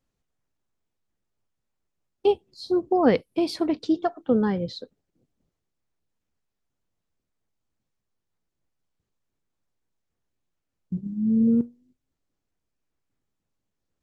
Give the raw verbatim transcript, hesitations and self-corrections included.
え、すごい。え、それ聞いたことないです。うーん。